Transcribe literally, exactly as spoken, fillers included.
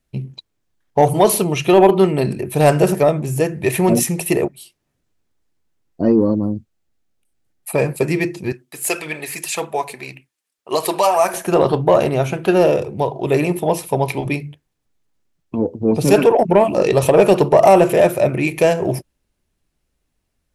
هو في مصر المشكله برضو ان ال- في الهندسه كمان بالذات بيبقى في مهندسين كتير قوي. ايوه انا. فاهم؟ فدي بت بت بتسبب ان في تشبع كبير. الاطباء على عكس كده، الاطباء يعني عشان كده م- قليلين في مصر فمطلوبين. هو هو بس هي فعلا. طول عمرها، لا خلي بالك، الاطباء اعلى فئه في امريكا وفي